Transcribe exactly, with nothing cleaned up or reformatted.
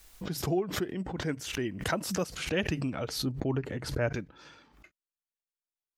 Pistolen für Impotenz stehen. Kannst du das bestätigen als Symbolik-Expertin?